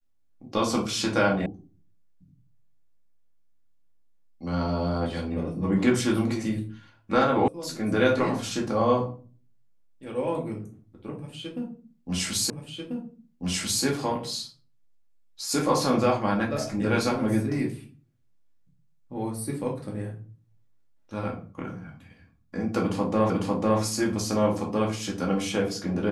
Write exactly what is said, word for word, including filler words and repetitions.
انت اصلا في الشتاء يعني ما يعني ما بتجيبش هدوم كتير. لا انا بقول اسكندريه تروحوا في اسكندرية. الشتاء اه. يا راجل، بتروحها في الشتاء؟ مش في الصيف. في الشتاء. مش في الصيف خالص. الصيف اصلا زحمه هناك، لا يا اسكندريه باشا، زحمه جدا. الصيف. هو الصيف اكتر يعني. لا لا كل- يعني انت بتفضلها بتفضلها في الصيف، بس انا بفضلها في الشتاء. انا مش شايف اسكندريه